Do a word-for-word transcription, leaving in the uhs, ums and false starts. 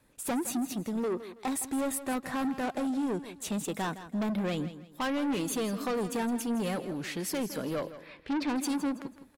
详情请登录 s b s dot com dot a u 前斜杠 mentoring。华人女性后丽江今年五十岁左右，平常几乎不